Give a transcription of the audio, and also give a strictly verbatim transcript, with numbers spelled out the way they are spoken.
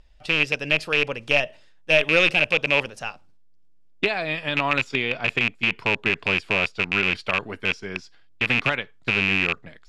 opportunities that the Knicks were able to get that really kind of put them over the top. Yeah, and, and honestly, I think the appropriate place for us to really start with this is giving credit to the New York Knicks.